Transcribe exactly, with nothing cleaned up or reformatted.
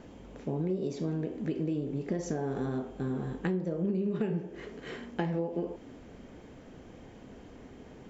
For me is one week weekly because uh, uh, I'm the only one I will